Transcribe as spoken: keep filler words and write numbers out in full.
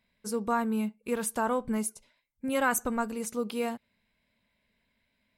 зубами и расторопность не раз помогли слуге